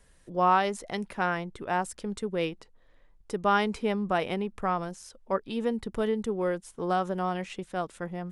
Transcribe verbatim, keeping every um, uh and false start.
wise and kind to ask him to wait, to bind him by any promise, or even to put into words the love and honor she felt for him.